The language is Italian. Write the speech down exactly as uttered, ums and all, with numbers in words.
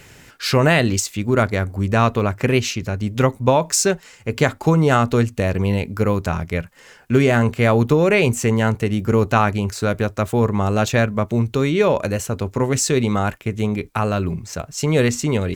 Sean Ellis, figura che ha guidato la crescita di Dropbox e che ha coniato il termine growth hacker. Lui è anche autore e insegnante di growth hacking sulla piattaforma lacerba punto io ed è stato professore di marketing alla LUMSA. Signore e signori,